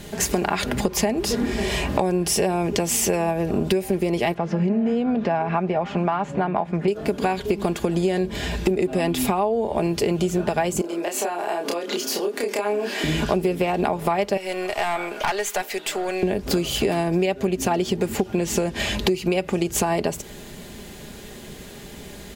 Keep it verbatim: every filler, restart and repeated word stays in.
Von acht Prozent und äh, das äh, dürfen wir nicht einfach so hinnehmen. Da haben wir auch schon Maßnahmen auf den Weg gebracht. Wir kontrollieren im Ö P N V und in diesem Bereich sind die Messer äh, deutlich zurückgegangen und wir werden auch weiterhin ähm, alles dafür tun, durch äh, mehr polizeiliche Befugnisse, durch mehr Polizei, dass